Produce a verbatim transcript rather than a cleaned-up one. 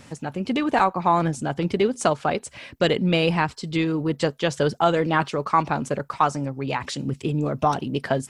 has nothing to do with alcohol and has nothing to do with sulfites, but it may have to do with just, just those other natural compounds that are causing a reaction within your body because